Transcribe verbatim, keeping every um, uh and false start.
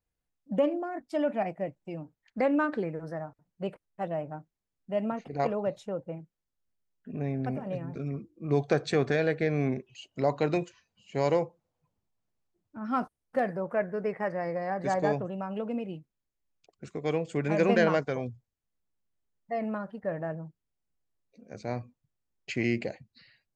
Denmark चलो try करती हूँ, डेनमार्क ले लो जरा, देखा जाएगा। डेनमार्क फिर के आप, लोग अच्छे होते हैं। नहीं पता नहीं यार। नहीं, लोग तो अच्छे होते हैं लेकिन लॉक कर दूं? श्योर हो? हाँ कर दो कर दो, देखा जाएगा यार, किसको? जायदाद थोड़ी मांग लोगे मेरी। किसको करूं? स्वीडन अ, करूं, डेनमार्क डेनमार्क को, करूं? डेनमार्क ही कर डालो। ऐसा? ठीक है।